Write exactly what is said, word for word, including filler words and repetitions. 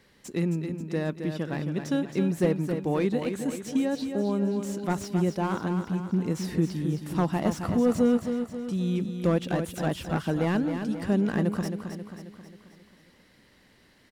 in, in der Bücherei Mitte im selben Gebäude existiert, und was wir da anbieten ist für die V H S-Kurse, die Deutsch als Zweitsprache lernen, die können eine kostenlose